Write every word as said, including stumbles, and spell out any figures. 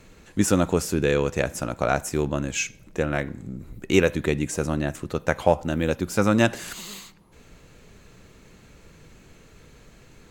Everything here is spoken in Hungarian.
Viszonylag hosszú ideje ott játszanak a Lációban, és tényleg életük egyik szezonját futották, ha nem életük szezonját.